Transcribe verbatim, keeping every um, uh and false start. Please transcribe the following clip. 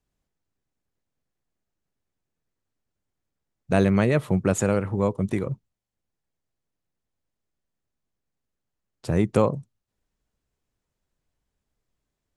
Dale, Maya, fue un placer haber jugado contigo. Chaito.